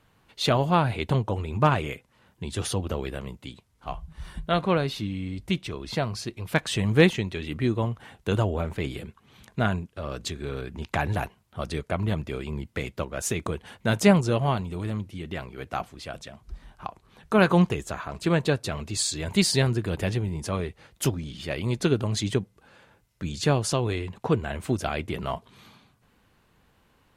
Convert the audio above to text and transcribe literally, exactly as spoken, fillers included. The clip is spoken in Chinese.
消化系统功能歹的，你就收不到维他命 D。好，那后来是第九项是 infection invasion， 就是比如说得到武汉肺炎，那呃这个你感染，好，这个感染掉因为病毒啊细菌，那这样子的话，你的维他命 D 的量也会大幅下降。好，过来讲第十项，基本上就要讲第十样，第十样这个条件你稍微注意一下，因为这个东西就比较稍微困难复杂一点哦。